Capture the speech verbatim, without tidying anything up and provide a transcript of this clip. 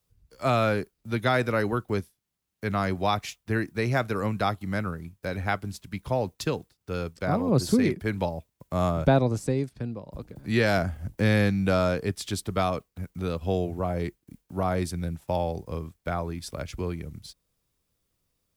uh, the guy that I work with and I watched, they they have their own documentary that happens to be called Tilt, the Battle oh, to sweet. Save Pinball. Uh, Battle to Save Pinball. Okay. Yeah, and uh, it's just about the whole ri- rise and then fall of Bally slash Williams.